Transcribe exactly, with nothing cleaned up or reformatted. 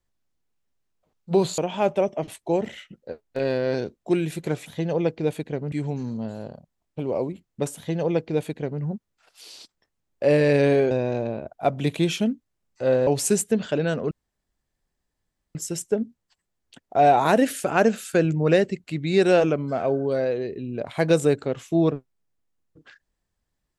بص صراحة ثلاث أفكار. آه كل فكرة في خليني أقول لك كده فكرة من فيهم آه حلوة قوي، بس خليني أقول لك كده فكرة منهم. ابلكيشن آه أو سيستم، خلينا نقول سيستم. آه عارف عارف المولات الكبيرة لما أو آه، ال- حاجة زي كارفور